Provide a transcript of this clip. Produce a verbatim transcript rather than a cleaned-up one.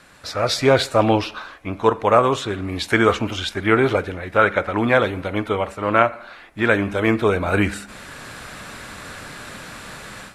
A Asia estamos incorporados el Ministerio de Asuntos Exteriores, la Generalitat de Cataluña, el Ayuntamiento de Barcelona y el Ayuntamiento de Madrid.